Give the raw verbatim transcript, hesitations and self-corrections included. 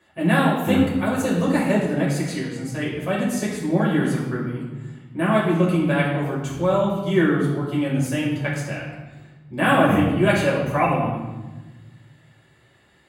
And now think, I would say, look ahead to the next six years and say, if I did six more years of Ruby, now I'd be looking back over twelve years working in the same tech stack. Now I think you actually have a problem.